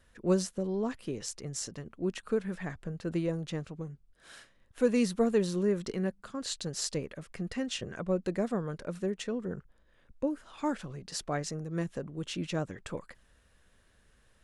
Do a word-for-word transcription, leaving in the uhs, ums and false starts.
was the luckiest incident which could have happened to the young gentleman, for these brothers lived in a constant state of contention about the government of their children, both heartily despising the method which each other took.